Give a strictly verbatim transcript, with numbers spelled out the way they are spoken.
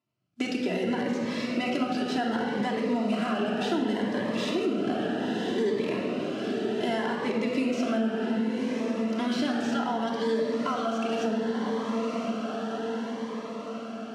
Det tycker jag är nice. Men jag kan också känna att väldigt många härliga personligheter försvinner i det. Eh, att det, det finns som en, en känsla av att vi alla ska liksom